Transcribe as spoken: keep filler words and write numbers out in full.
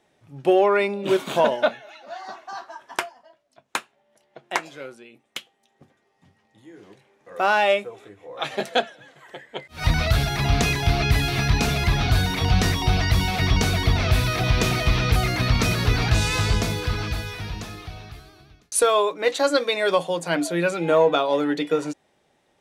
Boring with Paul. And Josie. You are Bye. a filthy whore. So, Mitch hasn't been here the whole time, so he doesn't know about all the ridiculousness.